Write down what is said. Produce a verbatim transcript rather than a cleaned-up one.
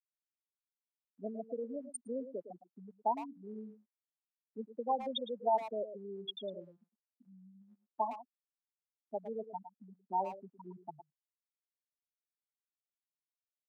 Ви на середині світі, там, і співав дуже відверто і щиро. Так, це було так, відправити саме так.